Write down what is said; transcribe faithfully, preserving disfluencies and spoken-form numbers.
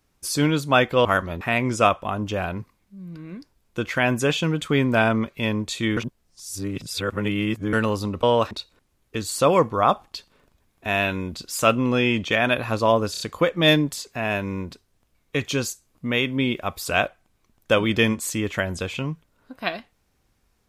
As soon as Michael Hartman hangs up on Jen, mm-hmm. the transition between them into the journalism department is so abrupt, and suddenly Janet has all this equipment, and it just made me upset that we didn't see a transition. Okay.